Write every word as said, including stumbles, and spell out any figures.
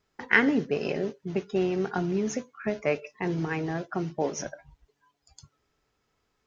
Annie Bale became a music critic and minor composer.